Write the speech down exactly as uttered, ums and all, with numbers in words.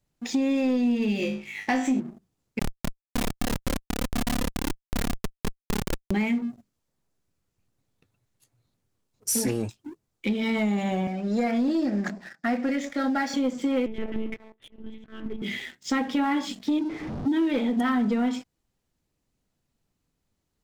que, assim, né? Sim. É, e aí, aí por isso que eu baixei esse. Só que eu acho que, na verdade, eu acho que